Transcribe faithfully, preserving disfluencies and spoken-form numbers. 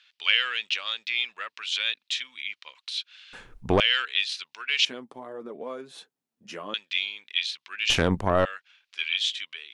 Blair and John Dean represent two epochs. Blair is the British Empire that was. John Dean is the British Empire that is to be.